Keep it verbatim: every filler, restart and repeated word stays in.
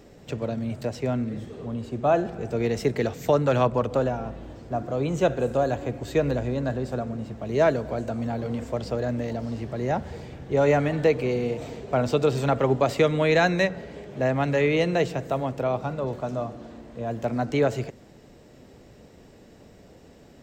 Hecho por administración municipal. Esto quiere decir que los fondos los aportó la, la provincia, pero toda la ejecución de las viviendas lo hizo la municipalidad, lo cual también habla de un esfuerzo grande de la municipalidad. Y obviamente que para nosotros es una preocupación muy grande la demanda de vivienda y ya estamos trabajando buscando eh, alternativas y